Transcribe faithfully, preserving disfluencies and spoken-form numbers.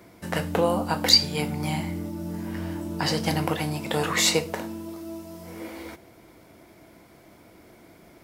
teplo a příjemně a že tě nebude nikdo rušit.